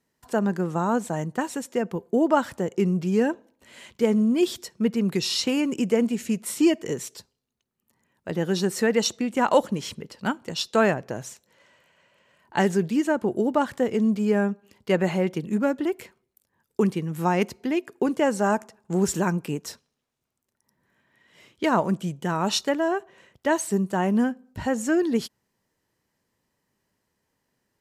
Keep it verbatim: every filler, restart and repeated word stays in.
achtsame Gewahrsein, das ist der Beobachter in dir, der nicht mit dem Geschehen identifiziert ist. Weil der Regisseur, der spielt ja auch nicht mit, ne? Der steuert das. Also dieser Beobachter in dir, der behält den Überblick und den Weitblick und der sagt, wo es lang geht. Ja, und die Darsteller, das sind deine Persönlichkeiten.